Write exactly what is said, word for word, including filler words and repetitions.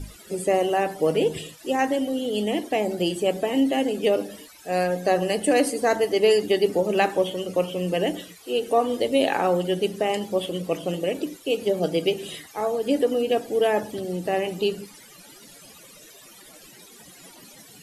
मिसाइला परे इहादे मुई इने पैन देइछे पैनटा निजर तारने चॉइस हिसाब से देबे जदि बहला पसंद करसन बेले टी कम देबे आउ जदि पैन पसंद करसन बेले टिके जह देबे आउ जेहेतु मुई पूरा तारे डीप